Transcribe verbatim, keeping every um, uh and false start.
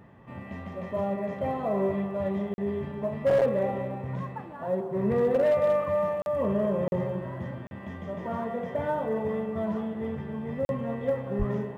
Sa pagkataon ay pangbola ay bulero. Sa pagkataon mahilig uminom ng Yakult